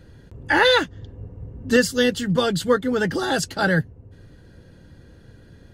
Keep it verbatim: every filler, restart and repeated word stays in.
Ah! This lantern bug's working with a glass cutter.